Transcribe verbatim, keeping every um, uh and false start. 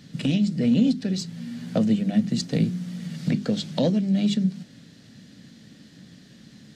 against the interests of the United States, because other nations